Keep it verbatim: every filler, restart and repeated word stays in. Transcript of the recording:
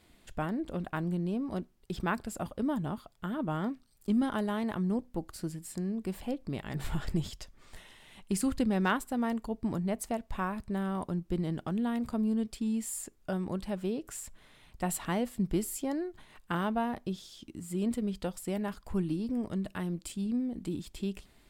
spannend und angenehm und ich mag das auch immer noch, aber immer alleine am Notebook zu sitzen, gefällt mir einfach nicht. Ich suchte mir Mastermind-Gruppen und Netzwerkpartner und bin in Online-Communities ähm, unterwegs. Das half ein bisschen, aber ich sehnte mich doch sehr nach Kollegen und einem Team, die ich täglich